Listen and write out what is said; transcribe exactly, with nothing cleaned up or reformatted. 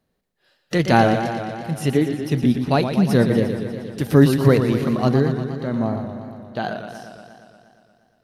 Their dialect, considered to be quite conservative, differs greatly from other Damara dialects.